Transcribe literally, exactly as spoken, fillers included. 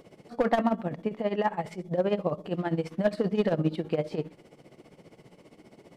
કોટામાં ભરતી થયેલા આશિષ દવે હોકીમાં નેશનલ સુધી રમી ચૂક્યા છે।